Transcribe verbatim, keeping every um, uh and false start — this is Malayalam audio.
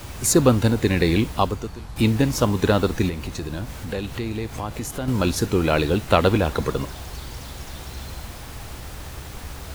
മത്സ്യബന്ധനത്തിനിടയിൽ അബദ്ധത്തിൽ ഇന്ത്യൻ സമുദ്രാതിർത്തി ലംഘിച്ചതിന് ഡെൽറ്റയിലെ പാകിസ്ഥാൻ മത്സ്യത്തൊഴിലാളികൾ തടവിലാക്കപ്പെടുന്നു.